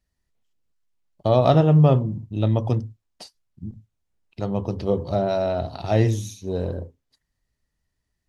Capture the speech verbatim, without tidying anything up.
اه، انا لما لما كنت لما كنت ببقى عايز